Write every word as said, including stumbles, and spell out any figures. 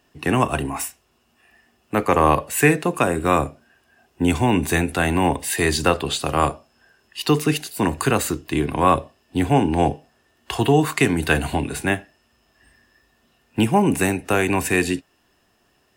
っていうのがあります。だから生徒会が日本全体の政治だとしたら、一つ一つのクラスっていうのは日本の都道府県みたいなもんですね。日本全体の政治、